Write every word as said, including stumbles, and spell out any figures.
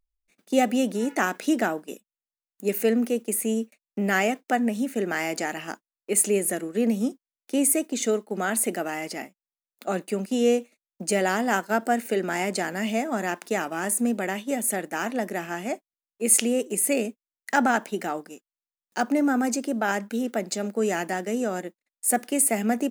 कि अब ये गीत आप ही गाओगे। ये फिल्म के किसी नायक पर नहीं फिल्माया जा रहा, इसलिए ज़रूरी नहीं कि इसे किशोर कुमार से गवाया जाए। और क्योंकि ये जलाल आगा पर फिल्माया जाना है और आपकी आवाज़ में बड़ा ही असरदार लग रहा है, इसलिए इसे अब आप ही गाओगे। अपने मामा जी की बात भी पंचम को याद आ गई और सबकी सहमति